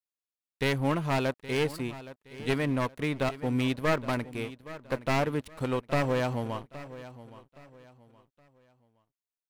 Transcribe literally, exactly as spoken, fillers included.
ਤੇ ਹੁਣ ਹਾਲਤ ਇਹ ਸੀ ਜਿਵੇਂ ਨੌਕਰੀ ਦਾ ਉਮੀਦਵਾਰ ਬਣ ਕੇ ਕਤਾਰ ਵਿੱਚ ਖਲੋਤਾ ਹੋਇਆ ਹੋਵਾਂ।